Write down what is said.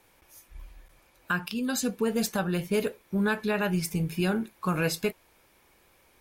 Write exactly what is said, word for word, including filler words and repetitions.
Aquí no se puede establecer una clara distinción con respecto